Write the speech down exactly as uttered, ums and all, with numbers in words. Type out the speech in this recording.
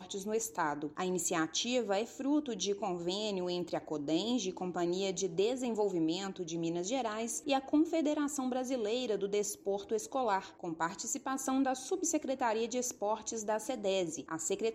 no estado. A iniciativa é fruto de convênio entre a Codenge, Companhia de Desenvolvimento de Minas Gerais, e a Confederação Brasileira do Desporto Escolar, com participação da Subsecretaria de Esportes da SEDESE, a Secretaria